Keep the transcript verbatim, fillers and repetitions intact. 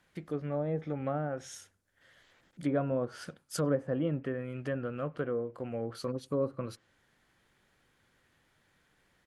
Chicos, no es lo más, digamos, sobresaliente de Nintendo, ¿no? Pero como son los juegos con los